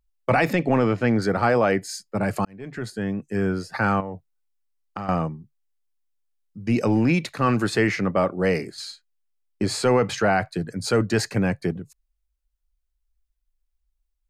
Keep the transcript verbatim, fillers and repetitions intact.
But I think one of the things it highlights that I find interesting is how um, the elite conversation about race is so abstracted and so disconnected